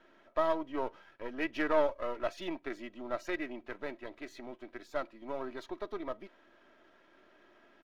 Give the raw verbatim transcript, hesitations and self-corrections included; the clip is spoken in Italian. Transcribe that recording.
Audio eh, leggerò eh, la sintesi di una serie di interventi anch'essi molto interessanti di nuovo degli ascoltatori, ma vi